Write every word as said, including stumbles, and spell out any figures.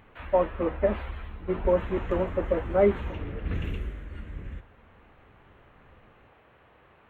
or protest because you don't recognize them.